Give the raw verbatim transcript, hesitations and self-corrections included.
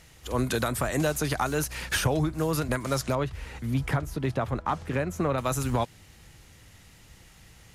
Und dann verändert sich alles. Showhypnose nennt man das, glaube ich. Wie kannst du dich davon abgrenzen oder was ist überhaupt